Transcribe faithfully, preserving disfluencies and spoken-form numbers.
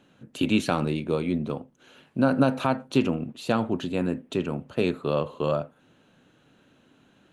体力上的一个运动。那那它这种相互之间的这种配合和